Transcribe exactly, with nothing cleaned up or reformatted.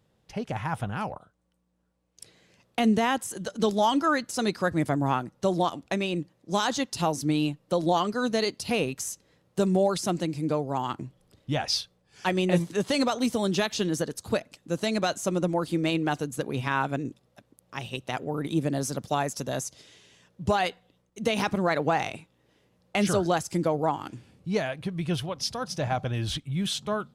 take a half an hour. And that's the, the longer it, somebody correct me if I'm wrong. The long, I mean, logic tells me the longer that it takes, the more something can go wrong. Yes. I mean, and the, the thing about lethal injection is that it's quick. The thing about some of the more humane methods that we have, and I hate that word even as it applies to this, but they happen right away. And sure. so less can go wrong. Yeah, because what starts to happen is you start